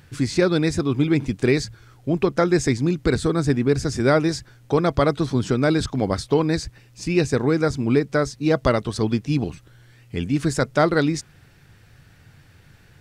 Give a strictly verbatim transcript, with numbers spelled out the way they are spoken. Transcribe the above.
Beneficiado en ese dos mil veintitrés un total de seis mil personas de diversas edades con aparatos funcionales como bastones, sillas de ruedas, muletas y aparatos auditivos. El D I F estatal realiza